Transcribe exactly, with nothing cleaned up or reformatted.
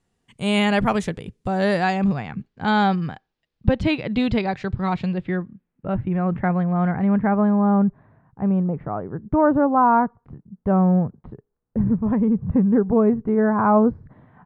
And I probably should be, but I am who I am. Um, but take do take extra precautions if you're a female traveling alone or anyone traveling alone. I mean, make sure all your doors are locked. Don't invite Tinder boys to your house.